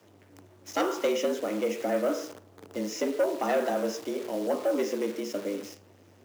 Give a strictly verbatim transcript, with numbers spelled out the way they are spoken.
Some stations will engage drivers in simple biodiversity or water visibility surveys.